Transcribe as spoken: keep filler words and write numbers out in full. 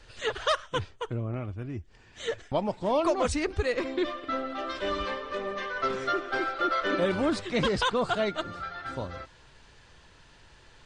Pero bueno, Araceli, vamos con... Como siempre. El bus que escoja y... Joder.